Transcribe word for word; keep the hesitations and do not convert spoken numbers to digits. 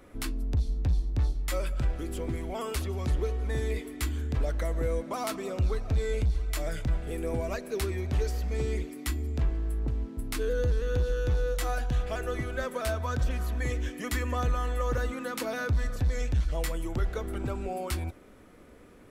Uh, he told me once you was with me, like a real Bobby and Whitney. Uh, you know I like the way you kiss me. Yeah, I, I know you never ever cheat me. You be my landlord and you never ever beat me. And when you wake up in the morning,